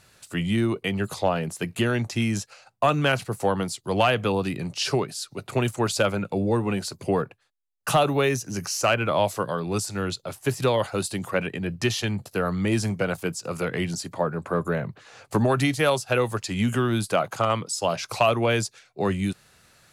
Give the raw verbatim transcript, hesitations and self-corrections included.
for you and your clients that guarantees unmatched performance, reliability, and choice with twenty-four seven award-winning support. Cloudways is excited to offer our listeners a fifty dollars hosting credit in addition to their amazing benefits of their agency partner program. For more details, head over to ugurus.com slash cloudways or use